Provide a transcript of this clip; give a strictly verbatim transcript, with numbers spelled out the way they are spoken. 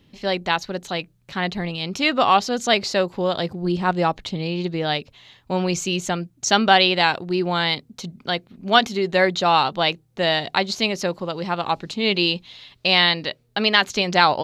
I feel like that's what it's like kind of turning into. But also it's like so cool that like we have the opportunity to be like, when we see some somebody that we want to like want to do their job, like the I just think it's so cool that we have an opportunity. And I mean, that stands out